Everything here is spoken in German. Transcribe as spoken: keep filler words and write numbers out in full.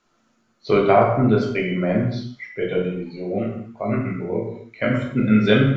Soldaten des Regiments, später Division, Brandenburg kämpften in sämtlichen